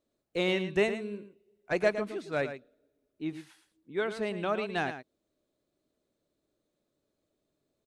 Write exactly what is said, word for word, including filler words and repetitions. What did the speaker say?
And then I got confused. Like, if you're saying naughty nut,